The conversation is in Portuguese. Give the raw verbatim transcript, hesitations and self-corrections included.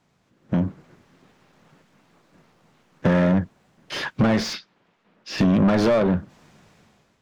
Hum. É, mas, sim, mas olha,